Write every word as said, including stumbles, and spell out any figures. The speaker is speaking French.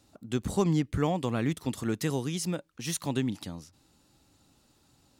de premier plan dans la lutte contre le terrorisme jusqu'en deux mille quinze.